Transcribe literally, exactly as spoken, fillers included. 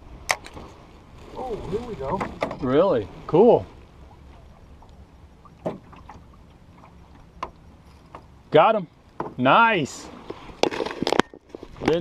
Oh, here we go. Really? Cool. Got him. Nice.